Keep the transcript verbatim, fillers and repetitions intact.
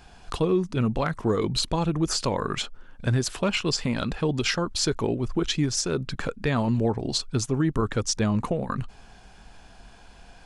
clothed in a black robe spotted with stars, and his fleshless hand held the sharp sickle with which he is said to cut down mortals as the reaper cuts down corn.